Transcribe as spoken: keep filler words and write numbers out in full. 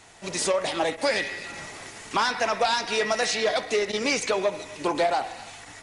muddi soo dhaxmaray ku xid maantana go'aankii madashii xogteedii miiska uga dulgeeraan